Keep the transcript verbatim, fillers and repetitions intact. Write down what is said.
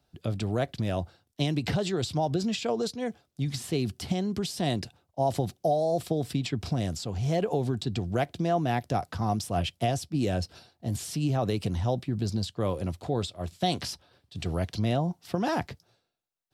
of direct mail. And because you're a small business show listener, you can save ten percent off of all full feature plans. So head over to directmailmac.com slash SBS and see how they can help your business grow. And of course, our thanks to Direct Mail for Mac.